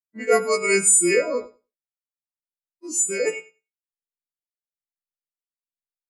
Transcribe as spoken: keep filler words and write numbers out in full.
Me apodreceu? Não sei.